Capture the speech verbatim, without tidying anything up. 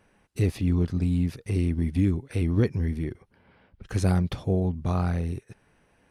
if you would leave a review, a written review, because I'm told by